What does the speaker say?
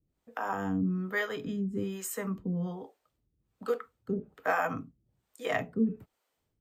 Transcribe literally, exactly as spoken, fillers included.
um, really easy, simple, good, good, um, yeah, good